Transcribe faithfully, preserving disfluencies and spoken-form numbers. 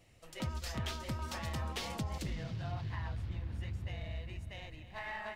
This round, this round, feel the house music steady, steady pound.